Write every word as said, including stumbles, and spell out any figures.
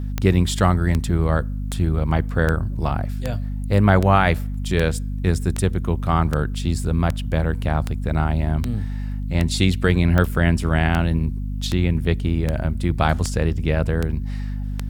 getting stronger into our to uh, my prayer life. Yeah. And my wife just is the typical convert. She's the much better Catholic than I am. Mm. And she's bringing her friends around, and she and Vicky uh, do Bible study together. And